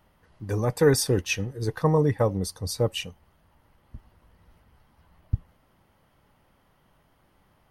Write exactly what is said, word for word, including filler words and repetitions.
The latter assertion is a commonly held misconception.